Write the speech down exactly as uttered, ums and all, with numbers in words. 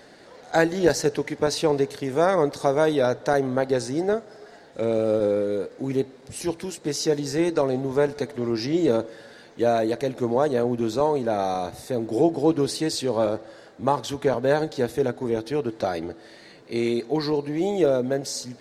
allie à cette occupation d'écrivain un travail à Time Magazine, euh, où il est surtout spécialisé dans les nouvelles technologies. Il y a, il y a quelques mois, il y a un ou deux ans, il a fait un gros, gros dossier sur euh, Mark Zuckerberg qui a fait la couverture de Time. Et aujourd'hui, euh, même s'il